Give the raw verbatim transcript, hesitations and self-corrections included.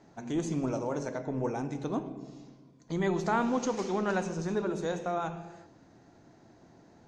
aquellos simuladores acá con volante y todo. Y me gustaba mucho porque, bueno, la sensación de velocidad estaba